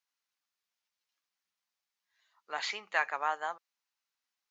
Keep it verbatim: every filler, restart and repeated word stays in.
La cinta acabada